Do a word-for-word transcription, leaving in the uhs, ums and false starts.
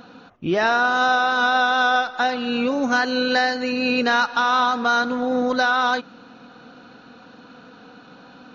يا أيها الذين آمنوا لا